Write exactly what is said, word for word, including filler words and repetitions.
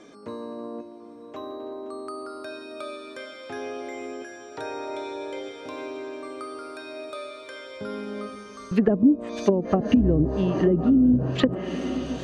Wydawnictwo Papilon i Legimi przed...